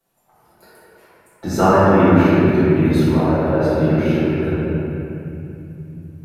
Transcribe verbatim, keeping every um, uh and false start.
Design leadership can be described as leadership in